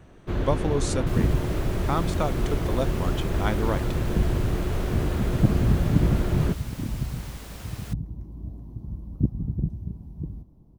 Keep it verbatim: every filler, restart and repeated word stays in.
Buffaloes separated. Comstock took the left march and I the right.